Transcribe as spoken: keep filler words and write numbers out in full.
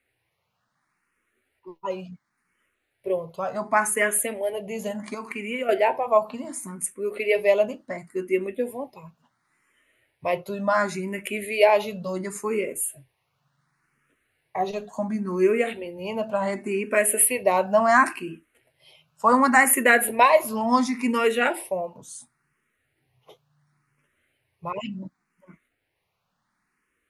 Aí, pronto, aí eu passei a semana dizendo que eu queria olhar para a Valquíria Santos, porque eu queria ver ela de perto, porque eu tinha muita vontade. Mas tu imagina que viagem doida foi essa. A gente combinou, eu e as meninas, para a gente ir para essa cidade, não é aqui. Foi uma das cidades mais longe que nós já fomos. Mas